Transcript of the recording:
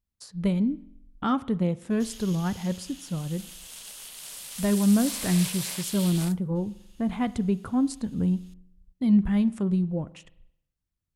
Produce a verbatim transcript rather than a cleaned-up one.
Then, after their first delight had subsided, they were most anxious to sell an article that had to be constantly and painfully watched.